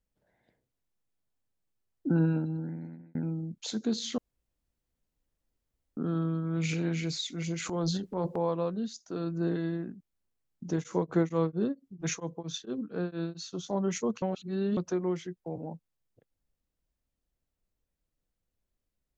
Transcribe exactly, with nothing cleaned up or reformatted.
Mmh, ces questions, euh, j'ai j'ai j'ai choisi par rapport à la liste euh, des des choix que j'avais, des choix possibles, et ce sont les choix qui ont été logiques pour moi.